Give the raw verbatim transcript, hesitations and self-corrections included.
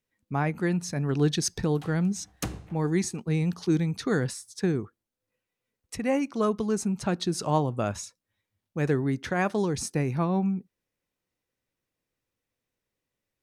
migrants and religious pilgrims, more recently including tourists too. Today, globalism touches all of us, whether we travel or stay home.